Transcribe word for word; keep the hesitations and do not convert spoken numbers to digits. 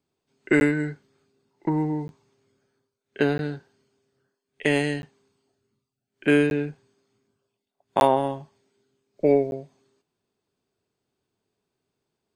Ö, U, Ö, Ä, Ö, A, Å.